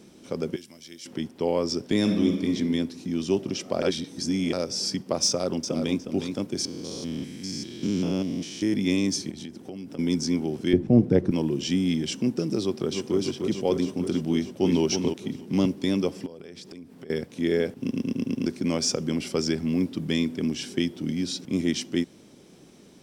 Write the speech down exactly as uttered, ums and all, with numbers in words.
cada vez mais respeitosa, tendo o entendimento que os outros países se passaram também por tantas experiências de como também desenvolver com tecnologias, com tantas outras coisas que podem contribuir conosco aqui, mantendo a floresta em pé, que é um, que nós sabemos fazer muito bem, temos feito isso em respeito